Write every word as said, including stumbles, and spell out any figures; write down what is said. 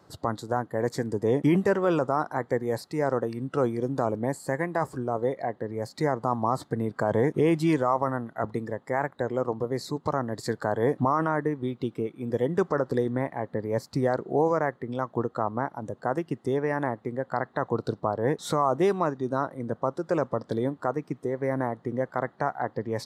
Response தான் கிடைச்சிருந்தது. இன்டர்வெல்ல தான் actor எஸ்டிஆரோட intro இருந்தாலுமே செகண்ட் ஹாஃப் ஃபுல்லாவே ஆக்டர் எஸ்டிஆர் தான் மாஸ் பண்ணியிருக்காரு. ஏஜி ராவணன் அப்படிங்கிற கேரக்டர்ல ரொம்பவே சூப்பரா நடிச்சிருக்காரு. மாநாடு, விடிகே இந்த ரெண்டு படத்துலயுமே ஆக்டர் எஸ்டிஆர் ஓவர் ஆக்டிங்லாம் கொடுக்காம அந்த கதைக்கு தேவையான ஆக்டிங்கை கரெக்டா கொடுத்திருப்பாரு. ஸோ அதே மாதிரி தான் இந்த பத்து தலை படத்துலையும் கதைக்கு தேவையான ஆக்டிங்கை கரெக்டா ஆக்டர் எஸ்